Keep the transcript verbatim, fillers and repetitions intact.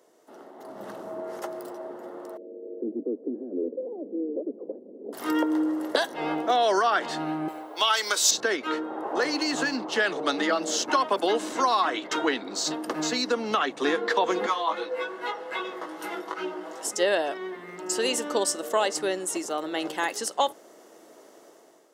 Think you both can handle it? What a question. All right. My mistake. Ladies and gentlemen, the unstoppable Fry twins. See them nightly at Covent Garden. Let's do it. So these, of course, are the Fry twins. These are the main characters of